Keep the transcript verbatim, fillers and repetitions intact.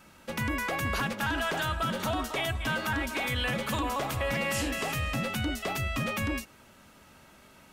भतार जब ठोके त लागिल खोखे।